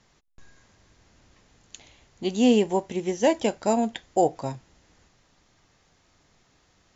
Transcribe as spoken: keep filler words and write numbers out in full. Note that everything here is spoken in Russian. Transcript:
где его привязать аккаунт okko